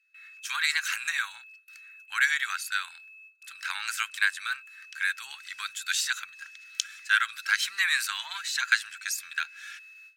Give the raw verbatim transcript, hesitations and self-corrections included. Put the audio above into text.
주말이 그냥 갔네요. 월요일이 왔어요. 좀 당황스럽긴 하지만 그래도 이번 주도 시작합니다. 자, 여러분들 다 힘내면서 시작하시면 좋겠습니다.